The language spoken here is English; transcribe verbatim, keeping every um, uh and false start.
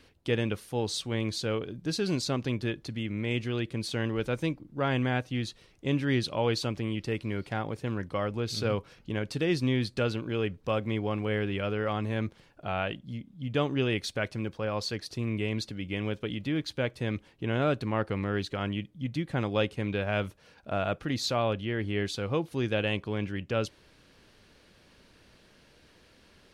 get into full swing. So this isn't something to, to be majorly concerned with. I think Ryan Matthews' injury is always something you take into account with him regardless. Mm-hmm. So, you know, today's news doesn't really bug me one way or the other on him. Uh, you, you don't really expect him to play all sixteen games to begin with, but you do expect him, you know, now that DeMarco Murray's gone, you, you do kind of like him to have uh, a pretty solid year here. So hopefully that ankle injury does